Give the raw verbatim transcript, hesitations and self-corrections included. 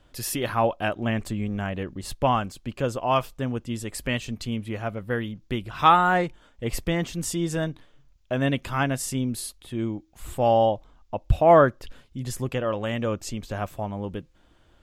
to see how Atlanta United responds, because often with these expansion teams, you have a very big high expansion season, and then it kind of seems to fall apart. You just look at Orlando, it seems to have fallen a little bit